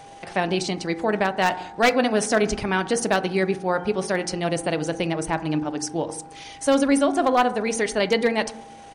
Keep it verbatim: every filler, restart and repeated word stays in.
Foundation to report about that. Right when it was starting to come out, just about the year before, people started to notice that it was a thing that was happening in public schools. So as a result of a lot of the research that I did during that time,